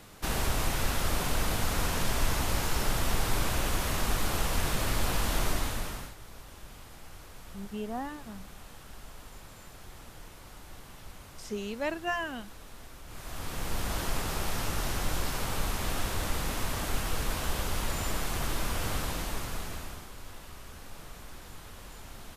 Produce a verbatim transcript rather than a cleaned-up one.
Mira, sí, ¿verdad?